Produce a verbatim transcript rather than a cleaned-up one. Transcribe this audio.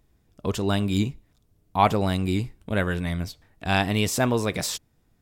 Ottolenghi, Ottolenghi, whatever his name is. Uh, and he assembles like a